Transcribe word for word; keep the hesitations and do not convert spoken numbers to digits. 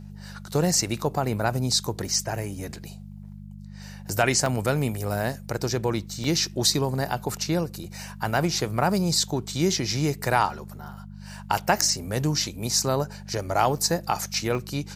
ktoré si vykopali mravenisko pri Starej Jedli. Zdali sa mu veľmi milé, pretože boli tiež usilovné ako včielky a navyše v mravenisku tiež žije kráľovná. A tak si Medúšik myslel, že mravce a včielky